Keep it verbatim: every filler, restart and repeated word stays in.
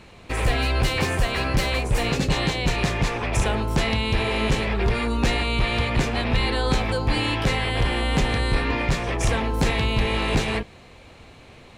Same day, same day, same day. Something looming in the middle of the weekend. Something.